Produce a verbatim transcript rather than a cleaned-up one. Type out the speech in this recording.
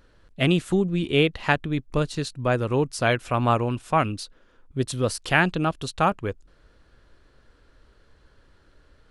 Any food we ate had to be purchased by the roadside from our own funds, which was scant enough to start with.